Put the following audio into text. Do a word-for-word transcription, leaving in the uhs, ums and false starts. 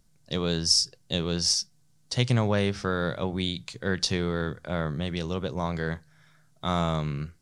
it was it was taken away for a week or two or or maybe a little bit longer. Um,